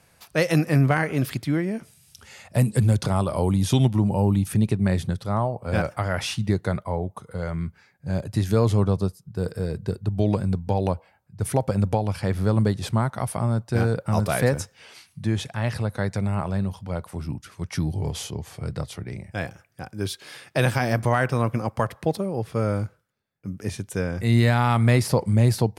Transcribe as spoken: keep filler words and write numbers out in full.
En, en waarin frituur je? En een neutrale olie, zonnebloemolie vind ik het meest neutraal. Uh, ja. Arachide kan ook. Um, uh, het is wel zo dat het de, uh, de, de bollen en de ballen, de flappen en de ballen geven wel een beetje smaak af aan het, uh, ja, aan altijd, het vet. Hè? Dus eigenlijk kan je het daarna alleen nog gebruiken voor zoet. Voor churros of uh, dat soort dingen. Ja, ja, ja, dus, en dan ga je, bewaar je dan ook een aparte potten? Of uh, is het... Uh... Ja, meestal, meestal